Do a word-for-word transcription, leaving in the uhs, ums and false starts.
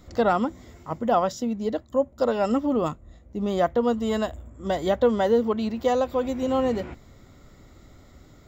කරාම අපිට අවශ්‍ය විදියට ක්‍රොප් කරගන්න පුළුවන්. ඉතින් මේ යටම තියෙන යට මැද පොඩි ඉරි කැලක් වගේ තියෙනව නේද?